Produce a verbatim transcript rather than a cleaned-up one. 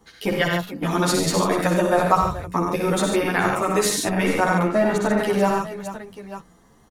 kirjat, Johanna Sinisalo, Enkelten verta, Antti Hyyrösen Viimeinen Atlantis, Emmi Itärannan Teemestarin kirja.